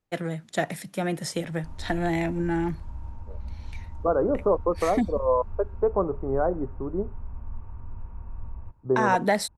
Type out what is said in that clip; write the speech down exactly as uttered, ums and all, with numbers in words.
Serve, cioè effettivamente serve, cioè non è un Guarda, io so, poi tra l'altro, te, te quando finirai gli studi? Bene, Ah, adesso